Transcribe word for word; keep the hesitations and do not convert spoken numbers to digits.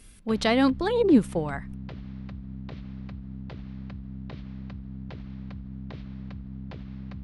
which I don't blame you for.